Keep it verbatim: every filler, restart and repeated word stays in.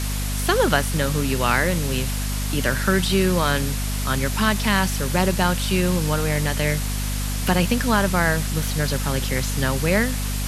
Some of us know who you are, and we've either heard you on, on your podcast or read about you in one way or another. But I think a lot of our listeners are probably curious to know, where